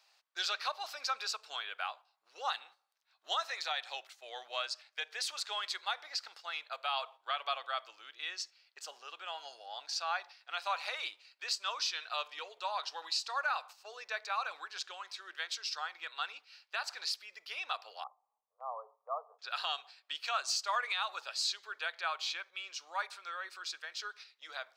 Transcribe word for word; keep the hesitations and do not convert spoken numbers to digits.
There's a couple things I'm disappointed about. One, one of the things I'd hoped for was that this was going to, my biggest complaint about Rattle Battle Grab the Loot is it's a little bit on the long side, and I thought, hey, this notion of the old dogs where we start out fully decked out and we're just going through adventures trying to get money, that's going to speed the game up a lot. No, it doesn't. Um, because starting out with a super decked out ship means right from the very first adventure, you have